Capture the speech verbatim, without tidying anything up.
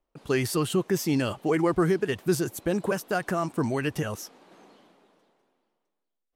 Play Social Casino. Void where prohibited. Visit spin quest dot com for more details.